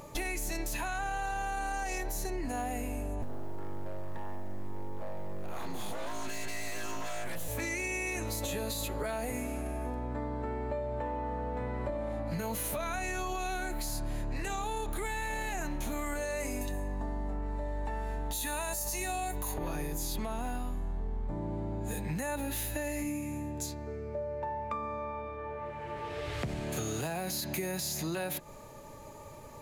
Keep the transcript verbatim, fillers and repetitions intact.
Chasing time tonight, I'm holding it where it feels just right. No fireworks, no grand parade, just your quiet smile that never fades. The last guest left